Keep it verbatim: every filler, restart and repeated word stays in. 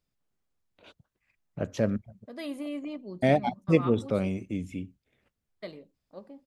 अच्छा, मैं मैं तो इजी इजी पूछ रही हूँ, अब आपसे आप पूछता हूँ पूछिए। इजी। चलिए। ओके।